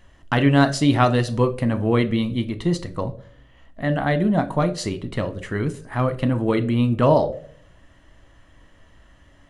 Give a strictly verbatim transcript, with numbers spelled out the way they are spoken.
I do not see how this book can avoid being egotistical, and I do not quite see, to tell the truth, how it can avoid being dull.